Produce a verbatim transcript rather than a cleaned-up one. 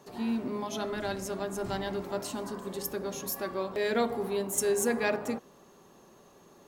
Możemy realizować zadania do dwa tysiące dwudziestego szóstego roku, więc zegar tyk.